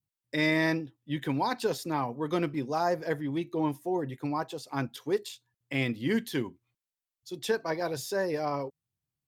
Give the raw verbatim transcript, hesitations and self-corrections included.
And you can watch us now. We're going to be live every week going forward. You can watch us on Twitch and YouTube. So, Chip, I got to say, uh,